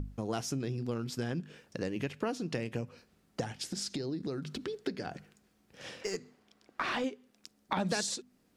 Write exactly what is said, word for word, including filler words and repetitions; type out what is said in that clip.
a lesson that he learns then, and then you get to present day and go, that's the skill he learns to beat the guy. It, I, I'm that's